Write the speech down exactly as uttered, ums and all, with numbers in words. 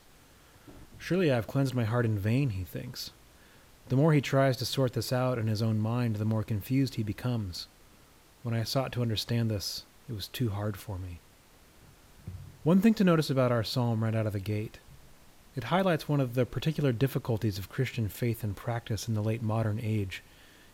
Surely I have cleansed my heart in vain, he thinks. The more he tries to sort this out in his own mind, the more confused he becomes. When I sought to understand this, it was too hard for me. One thing to notice about our psalm right out of the gate. It highlights one of the particular difficulties of Christian faith and practice in the late modern age.